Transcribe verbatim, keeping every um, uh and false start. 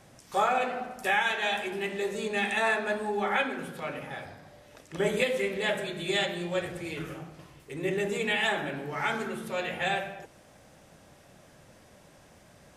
قال تعالى: إن الذين آمنوا وعملوا الصالحات ميز لا في دياني ولا في هجرة. إن الذين آمنوا وعملوا الصالحات